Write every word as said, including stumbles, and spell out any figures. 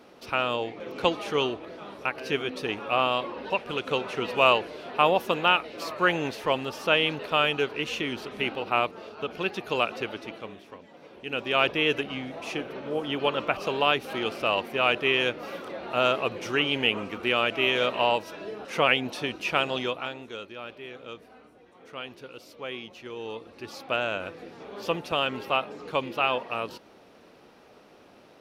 How cultural activity, uh, popular culture as well, how often that springs from the same kind of issues that people have that political activity comes from. You know, the idea that you should, you want a better life for yourself, the idea uh, of dreaming, the idea of trying to channel your anger, the idea of trying to assuage your despair. Sometimes that comes out as